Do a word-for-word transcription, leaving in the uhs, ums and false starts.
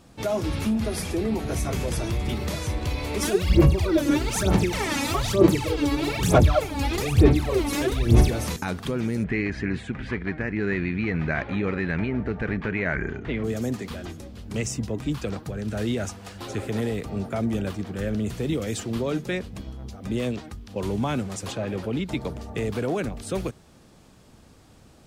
distintos, tenemos que hacer cosas distintas. Eso es un poco el aprendizaje mayor que creo que tenemos que sacar de este tipo de experiencias. Actualmente es el subsecretario de Vivienda y Ordenamiento Territorial. Y obviamente que al mes y poquito, los cuarenta días, se genere un cambio en la titularidad del ministerio, es un golpe, también por lo humano, más allá de lo político. Eh, pero bueno, son cuestiones.